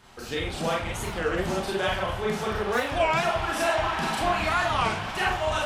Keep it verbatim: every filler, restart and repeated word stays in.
James White gets the carry, flips it back on a flea flicker, right wide open his head, twenty-yard line, down the left.